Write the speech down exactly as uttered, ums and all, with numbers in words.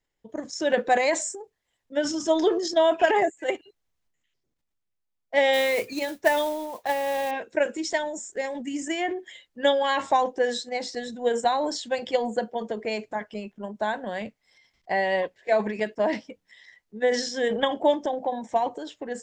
O professor aparece, mas os alunos não aparecem. Uh, e então, uh, pronto, isto é um, é um dizer, não há faltas nestas duas aulas, se bem que eles apontam quem é que está, quem é que não está, não é? Uh, porque é obrigatório, mas uh, não contam como faltas, por assim